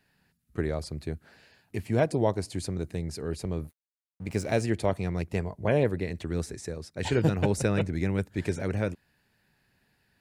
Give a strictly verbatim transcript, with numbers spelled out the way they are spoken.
Pretty awesome too. If you had to walk us through some of the things or some of, because as you're talking, I'm like, damn, why did I ever get into real estate sales? I should have done wholesaling to begin with, because I would have